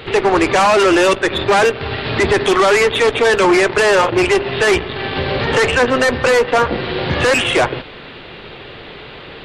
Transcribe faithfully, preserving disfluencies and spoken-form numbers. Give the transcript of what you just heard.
Este comunicado lo leo textual, dice Tuluá dieciocho de noviembre de dos mil dieciséis. Sexta es una empresa, Celsia,